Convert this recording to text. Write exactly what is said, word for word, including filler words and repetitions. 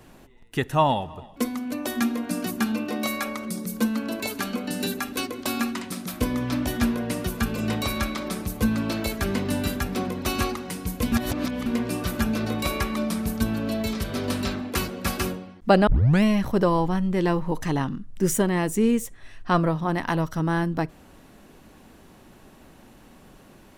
کتاب به نام خداوند لوح و قلم. دوستان عزیز، همراهان علاقمند به